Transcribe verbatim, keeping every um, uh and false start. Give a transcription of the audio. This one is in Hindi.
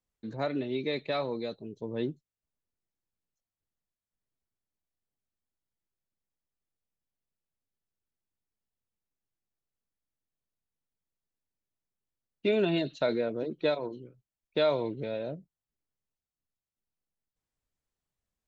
घर नहीं गए, क्या हो गया तुमको भाई? क्यों नहीं अच्छा गया भाई, क्या हो गया? क्या हो गया यार?